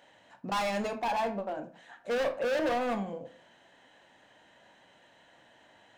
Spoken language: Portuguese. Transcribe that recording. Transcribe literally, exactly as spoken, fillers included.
Baiano e o paraibano. Eu, eu amo